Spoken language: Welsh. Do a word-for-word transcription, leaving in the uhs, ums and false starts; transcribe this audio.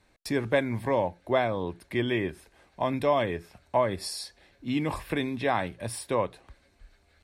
Sir Benfro gweld gilydd, ond oedd, oes, un o'ch ffrindiau ystod.